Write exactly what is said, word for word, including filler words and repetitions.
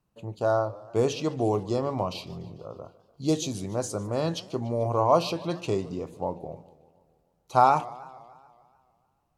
میکرد بهش یه بورد گیم ماشینی میدادن، یه چیزی مثل منچ که مهره ها شکل کی دی اف واگن. طرح